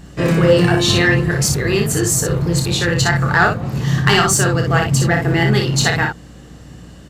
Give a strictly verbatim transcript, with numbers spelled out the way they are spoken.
way of sharing her experiences, so please be sure to check her out. I also would like to recommend that you check out